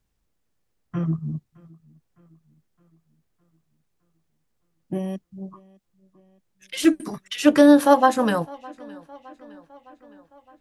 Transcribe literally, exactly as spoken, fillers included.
嗯嗯，其实不，其实跟发不发生没有。